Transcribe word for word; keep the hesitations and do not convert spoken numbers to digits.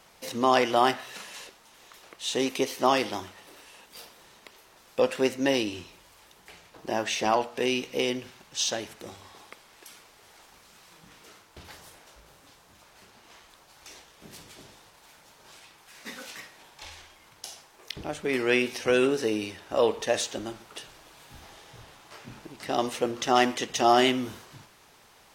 My life seeketh thy life, but with me thou shalt be in safeguard. As we read through the Old Testament, we come from time to time